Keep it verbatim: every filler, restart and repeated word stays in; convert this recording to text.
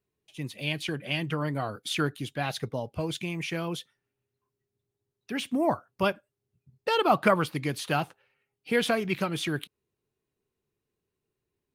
questions answered and during our Syracuse basketball postgame shows. There's more, but that about covers the good stuff. Here's how you become a Syracuse